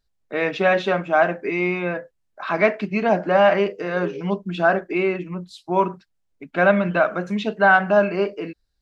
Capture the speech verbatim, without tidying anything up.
آه، شاشه مش عارف ايه، حاجات كتيره هتلاقيها ايه، آه، جنوط مش عارف ايه، جنوط سبورت، الكلام من ده. بس مش هتلاقي عندها الايه